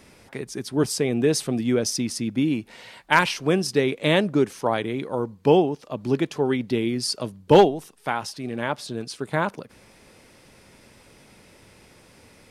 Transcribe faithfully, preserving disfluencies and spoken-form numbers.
It's, it's worth saying this from the U S C C B. Ash Wednesday and Good Friday are both obligatory days of both fasting and abstinence for Catholics.